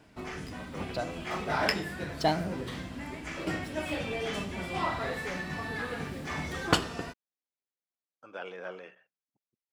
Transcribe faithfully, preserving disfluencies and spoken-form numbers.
짠. 짠. Dale, dale.